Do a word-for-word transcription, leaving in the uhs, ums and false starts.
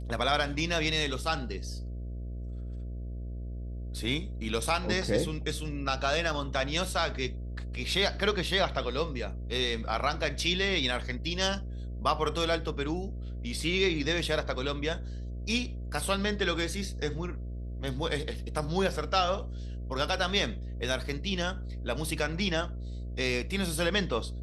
La palabra andina viene de los Andes. ¿Sí? Y los Andes okay. es, un, es una cadena montañosa que, que llega, creo que llega hasta Colombia. Eh, arranca en Chile y en Argentina, va por todo el Alto Perú y sigue y debe llegar hasta Colombia. Y casualmente lo que decís es muy, es muy, es, estás muy acertado, porque acá también, en Argentina, la música andina eh, tiene esos elementos.